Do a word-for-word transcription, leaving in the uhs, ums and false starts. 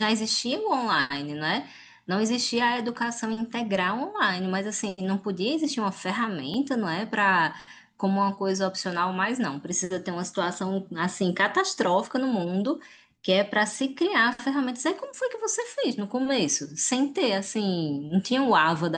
já existia o online, né? Não existia a educação integral online, mas assim, não podia existir uma ferramenta, não é, para como uma coisa opcional, mas não. Precisa ter uma situação assim catastrófica no mundo, que é para se criar ferramentas. Aí como foi que você fez no começo? Sem ter assim, não tinha o AVA da